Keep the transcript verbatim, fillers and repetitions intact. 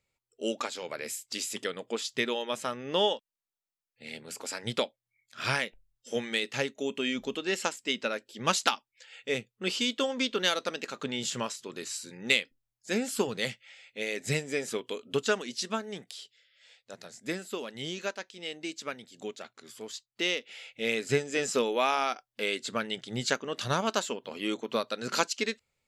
桜花賞馬です。実績を残しているお馬さんの、えー、息子さんにと。はい。本命対抗ということでさせていただきました。えー、ヒートオンビートね、改めて確認しますとですね、前走ね、えー、前々走とどちらも一番人気だったんです。前走は新潟記念で一番人気ご着。そして、えー、前々走は、えー、一番人気に着の七夕賞ということだったんです。勝ち切れ